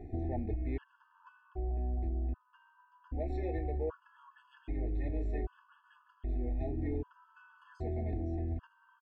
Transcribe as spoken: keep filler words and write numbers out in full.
from the field. Once you are in the boat, your general safety will help you of emergency.